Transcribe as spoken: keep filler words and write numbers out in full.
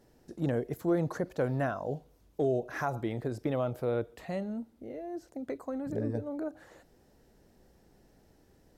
You know, if we're in crypto now, or have been, because it's been around for ten years, I think Bitcoin was yeah, a little yeah. bit longer.